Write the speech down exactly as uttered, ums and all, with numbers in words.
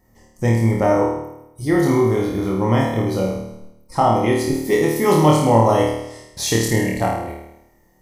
thinking about, here was a movie, it was, it was a romantic, it was a comedy. It's, it, it feels much more like Shakespearean comedy.